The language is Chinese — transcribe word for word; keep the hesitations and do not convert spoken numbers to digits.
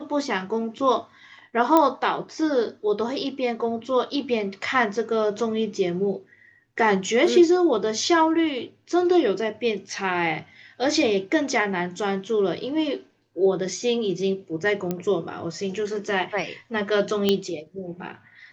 不想工作，然后导致我都会一边工作一边看这个综艺节目，感觉其实我的效率真的有在变差诶，而且也更加难专注了，因为我的心已经不在工作嘛，我心就是在那个综艺节目嘛。